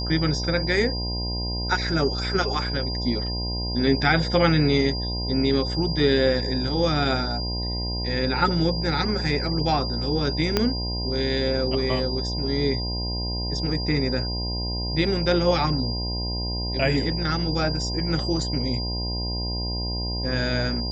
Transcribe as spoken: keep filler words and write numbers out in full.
تقريبا السنه الجايه احلى واحلى واحلى بكتير. لان انت عارف طبعا ان ان المفروض اللي هو آه، العم وابن العم هيقابلوا بعض، اللي هو ديمون و... و... اه واسمه ايه، اسمه ايه التاني ده؟ ديمون ده اللي هو عمه. ابن ايوه ابن عمه بقى ده س- ابن اخوه اسمه ايه؟ آم،